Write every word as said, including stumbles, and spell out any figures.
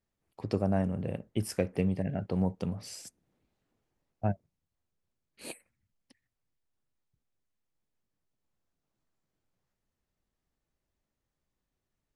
ことがないので、いつか行ってみたいなと思ってます。はい。